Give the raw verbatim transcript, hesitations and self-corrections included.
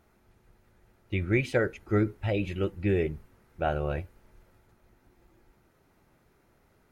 The research group page looked good, by the way.